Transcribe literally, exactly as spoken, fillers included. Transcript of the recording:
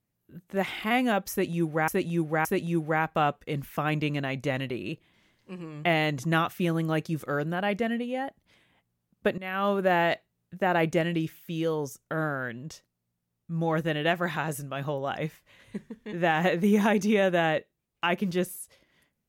the hang-ups that you wrap that you wrap that you wrap up in finding an identity mm-hmm. and not feeling like you've earned that identity yet. But now that that identity feels earned more than it ever has in my whole life, that the idea that I can just